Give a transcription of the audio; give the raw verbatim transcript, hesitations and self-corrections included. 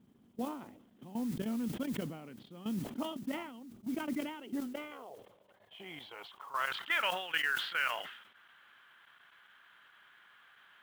Why? Calm down and think about it, son. Calm down? We gotta get out of here now. Jesus Christ, get a hold of yourself.